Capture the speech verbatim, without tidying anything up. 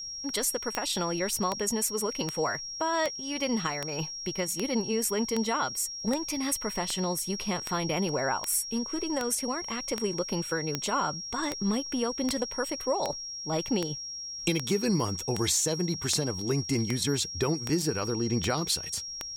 Just the professional your small business was looking for. But you didn't hire me because you didn't use LinkedIn Jobs. LinkedIn has professionals you can't find anywhere else, including those who aren't actively looking for a new job, but might be open to the perfect role, like me. In a given month, over seventy percent of LinkedIn users don't visit other leading job sites.